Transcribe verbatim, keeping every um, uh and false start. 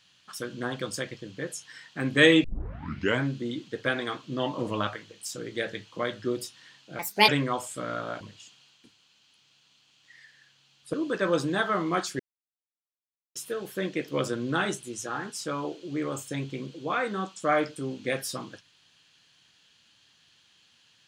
so nine consecutive bits, and they can be depending on non-overlapping bits, so you get a quite good uh, spreading of uh, information. So, but there was never much. I still think it was a nice design, so we were thinking, why not try to get some.